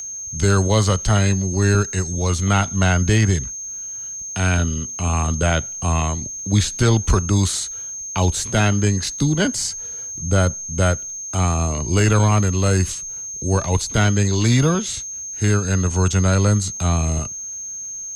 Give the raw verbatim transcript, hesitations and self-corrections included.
there was a time where it was not mandated, and uh, that um, we still produce outstanding students that that uh, later on in life were outstanding leaders here in the Virgin Islands. Uh,